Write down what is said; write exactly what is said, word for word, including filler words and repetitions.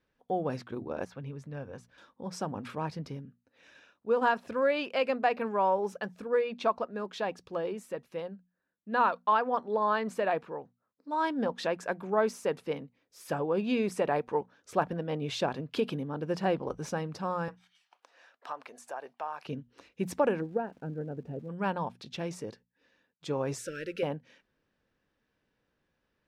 always grew worse when he was nervous or someone frightened him. "We'll have three egg and bacon rolls and three chocolate milkshakes, please," said Finn. "No, I want lime," said April. "Lime milkshakes are gross," said Finn. "So are you," said April, slapping the menu shut and kicking him under the table at the same time. Pumpkin started barking. He'd spotted a rat under another table and ran off to chase it. Joy sighed again